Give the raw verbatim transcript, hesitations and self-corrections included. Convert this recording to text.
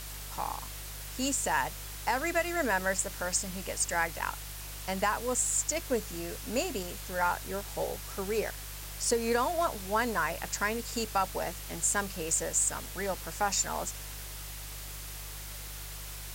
Paul. He said, everybody remembers the person who gets dragged out, and that will stick with you maybe throughout your whole career. So you don't want one night of trying to keep up with, in some cases, some real professionals,